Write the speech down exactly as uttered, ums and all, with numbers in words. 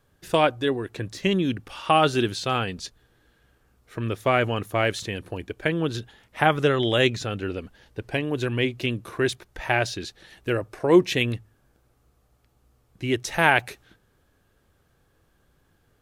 thought there were continued positive signs from the five-on-five standpoint. The Penguins have their legs under them. The Penguins are making crisp passes. They're approaching the attack